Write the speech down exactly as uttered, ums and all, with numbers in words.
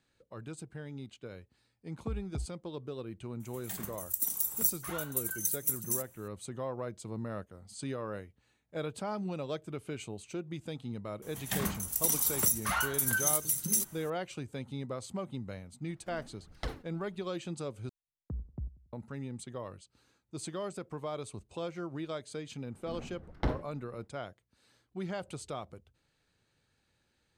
are disappearing each day, including the simple ability to enjoy a cigar. This is Glenn Loop, Executive Director of Cigar Rights of America, C R A. At a time when elected officials should be thinking about education, public safety, and creating jobs, they are actually thinking about smoking bans, new taxes, and regulations of his on premium cigars. The cigars that provide us with pleasure, relaxation, and fellowship are under attack. We have to stop it.